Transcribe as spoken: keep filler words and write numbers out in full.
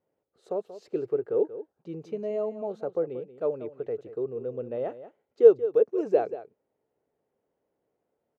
Soft स्किलफोरखौ दिन्थिनायाव मावसाफोरनि गावनि फोथायथिखौ नुनो मोननाया जोबोद मोजां।